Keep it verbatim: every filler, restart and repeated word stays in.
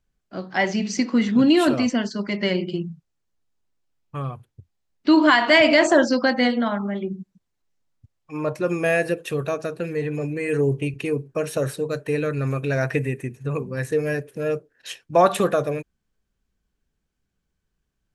अजीब सी खुशबू नहीं अच्छा। होती सरसों के तेल की? हाँ। तू खाता है क्या सरसों का तेल नॉर्मली? मतलब मैं जब छोटा था तो मेरी मम्मी रोटी के ऊपर सरसों का तेल और नमक लगा के देती थी, तो वैसे मैं, मैं बहुत छोटा था।